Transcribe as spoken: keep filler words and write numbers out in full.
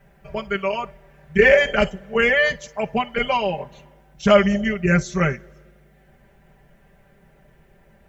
upon the Lord. They that wait upon the Lord shall renew their strength.